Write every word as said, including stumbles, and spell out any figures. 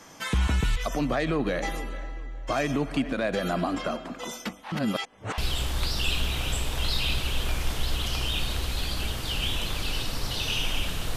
अपन भाई लोग है, भाई लोग की तरह रहना मांगता अपन को।